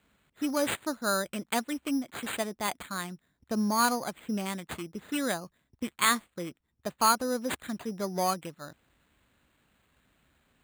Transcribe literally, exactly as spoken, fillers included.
He was for her, in everything that she said at that time, the model of humanity, the hero, the athlete, the father of his country, the lawgiver.